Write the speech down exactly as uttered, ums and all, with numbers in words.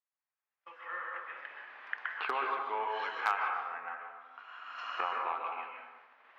She wants to go for a casting right now, but I'm blocking it.